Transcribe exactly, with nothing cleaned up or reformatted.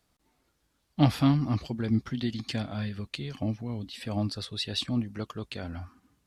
Enfin, un problème plus délicat à évoquer renvoie aux différentes associations du bloc local.